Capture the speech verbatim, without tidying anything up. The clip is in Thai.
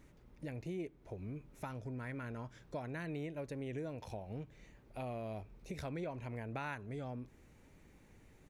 อย่างที่ผมฟังคุณไม้มาเนาะก่อนหน้านี้เราจะมีเรื่องของเอ่อที่เขาไม่ยอมทำงานบ้านไม่ยอม